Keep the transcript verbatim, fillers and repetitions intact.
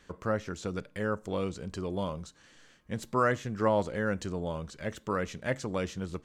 pressure so that air flows into the lungs. Inspiration draws air into the lungs. Expiration, exhalation is the